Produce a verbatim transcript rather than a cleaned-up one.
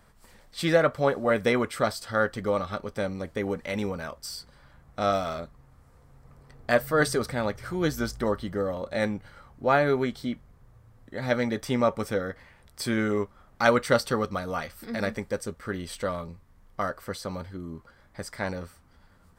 she's at a point where they would trust her to go on a hunt with them like they would anyone else. Uh, at first, it was kind of like, who is this dorky girl? And why do we keep having to team up with her? To, I would trust her with my life. Mm-hmm. And I think that's a pretty strong arc for someone who has kind of